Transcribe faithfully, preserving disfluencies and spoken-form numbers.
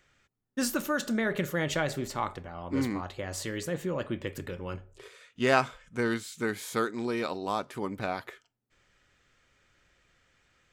This is the first American franchise we've talked about on this mm. podcast series, and I feel like we picked a good one. Yeah, there's there's certainly a lot to unpack.